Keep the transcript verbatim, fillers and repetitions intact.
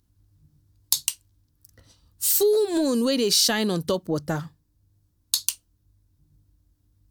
Full moon wey dey shine on top water.